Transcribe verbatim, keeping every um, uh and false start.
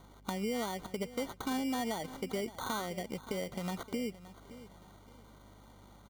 I realized for the first time in my life the great power that your spirit must do.